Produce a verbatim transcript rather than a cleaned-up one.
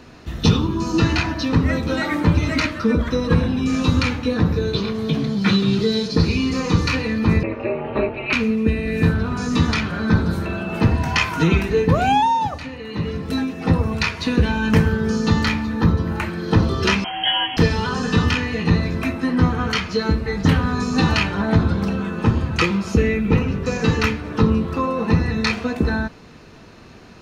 तुमसे मिलकर तुमको है पता।